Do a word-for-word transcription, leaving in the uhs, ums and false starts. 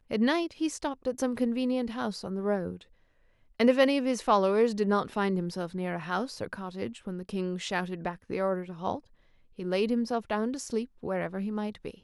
At night he stopped at some convenient house on the road, and if any of his followers did not find himself near a house or cottage when the king shouted back the order to halt, he laid himself down to sleep wherever he might be.